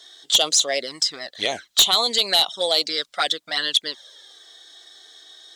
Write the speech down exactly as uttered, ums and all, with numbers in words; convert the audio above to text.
jumps right into it. Yeah. Challenging that whole idea of project management